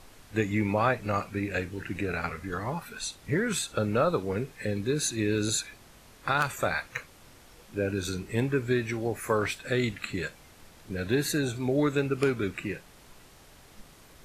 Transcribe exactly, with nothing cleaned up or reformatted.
that you might not be able to get out of your office. Here's another one, and this is I FAK. That is an individual first aid kit. Now this is more than the boo-boo kit.